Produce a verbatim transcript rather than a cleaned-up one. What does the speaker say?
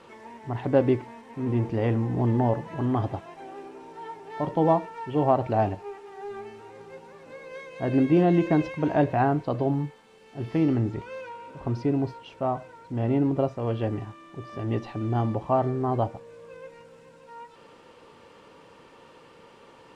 مرحبا بك في مدينة العلم والنور والنهضة. قرطبة جوهرة العالم. هذه المدينة اللي كانت قبل ألف عام تضم ألفين منزل وخمسين مستشفى وثمانين مدرسة وجامعة وتسعمائة حمام بخار للنظافة.